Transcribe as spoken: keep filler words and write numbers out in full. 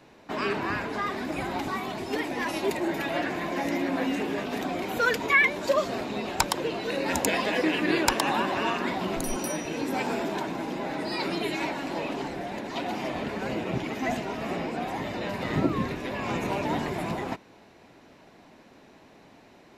Soltanto